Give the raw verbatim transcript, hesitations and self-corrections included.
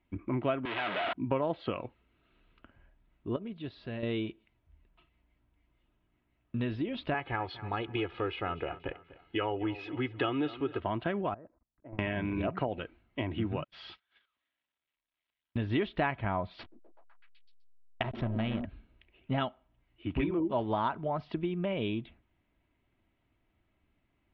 I'm glad we have that. But also, let me just say, Nazir Stackhouse might be a first-round draft pick. Y'all, we, we've done this with Devontae Wyatt, and yep. called it, and he mm-hmm. was. Nazir Stackhouse, that's a man. Now, he can we, move. A lot wants to be made